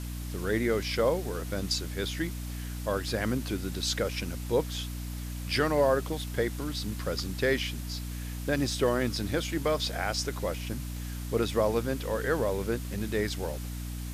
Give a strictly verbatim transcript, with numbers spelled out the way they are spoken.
the radio show where events of history are examined through the discussion of books, journal articles, papers, and presentations. Then historians and history buffs ask the question, what is relevant or irrelevant in today's world?